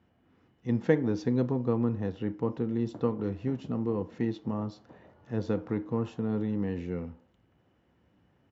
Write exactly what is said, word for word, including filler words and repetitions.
In fact the Singapore government has reportedly stocked a huge number of face masks as a precautionary measure